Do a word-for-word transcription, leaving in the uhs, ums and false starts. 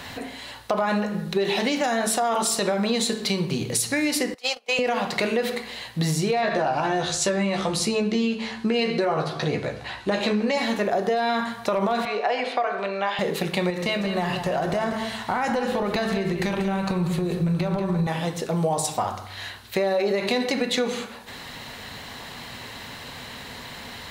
طبعا بالحديث عن صار سبعمية وستين دي، سبعمية وستين دي راح تكلفك بالزيادة عن سبعمية وخمسين دي مية دولار تقريبا، لكن من ناحية الأداء ترى ما في أي فرق من ناحية في الكاميرتين من ناحية الأداء، عدا الفروقات اللي ذكرنا لكم من قبل من ناحية المواصفات. فإذا كنت بتشوف